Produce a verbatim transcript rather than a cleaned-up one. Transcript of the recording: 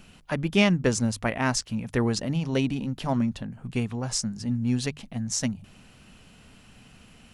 I began business by asking if there was any lady in Kilmington who gave lessons in music and singing.